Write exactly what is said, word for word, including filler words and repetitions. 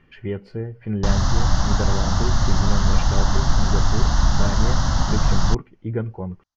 Швеция, Финляндия, Нидерланды, Соединенные Штаты, Сингапур, Дания, Люксембург и Гонконг.